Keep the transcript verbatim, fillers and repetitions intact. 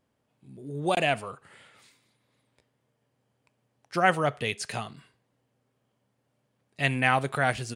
whatever. Driver updates come. And now the crashes